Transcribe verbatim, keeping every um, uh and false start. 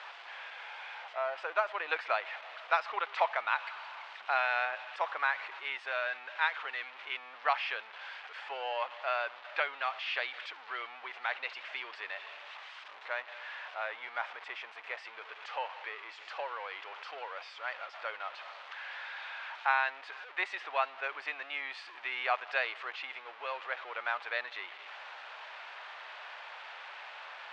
Uh, so that's what it looks like. That's called a tokamak. Uh, tokamak is an acronym in Russian for a donut-shaped room with magnetic fields in it. Okay? Uh, you mathematicians are guessing that the to bit is toroid or torus, right? That's donut. And this is the one that was in the news the other day for achieving a world record amount of energy.